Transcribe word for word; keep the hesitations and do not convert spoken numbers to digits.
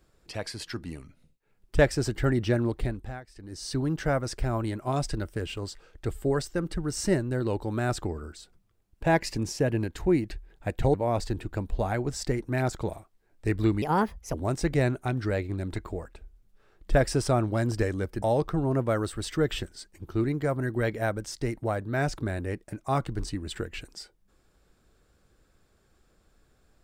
Texas Tribune. Texas Attorney General Ken Paxton is suing Travis County and Austin officials to force them to rescind their local mask orders. Paxton said in a tweet, "I told Austin to comply with state mask law. They blew me off, so once again I'm dragging them to court." Texas on Wednesday lifted all coronavirus restrictions, including Governor Greg Abbott's statewide mask mandate and occupancy restrictions.